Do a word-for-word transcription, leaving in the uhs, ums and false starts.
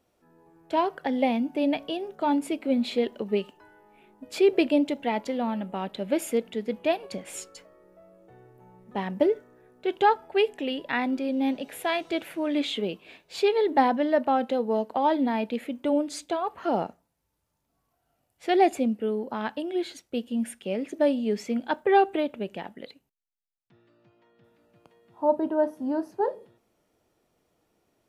talk a length in an inconsequential way. She began to prattle on about her visit to the dentist. Babble? To talk quickly and in an excited, foolish way. She will babble about her work all night if you don't stop her. So let's improve our English speaking skills by using appropriate vocabulary. Hope it was useful.